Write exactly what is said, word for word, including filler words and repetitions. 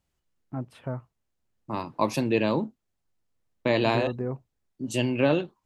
अच्छा। हाँ, ऑप्शन दे रहा हूँ। पहला है दो दो। जनरल,